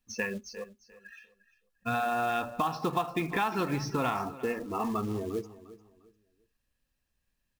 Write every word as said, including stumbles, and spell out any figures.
senso. Uh, pasto fatto in casa o ristorante? Mamma mia, questo...